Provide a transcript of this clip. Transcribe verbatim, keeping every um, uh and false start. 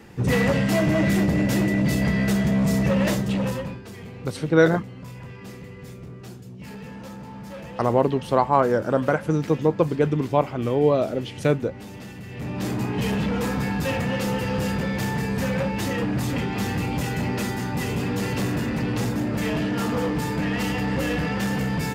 بس في كده انا انا برضو بصراحه يعني انا امبارح فضلت اتنطط بجد من الفرحه اللي هو انا مش مصدق.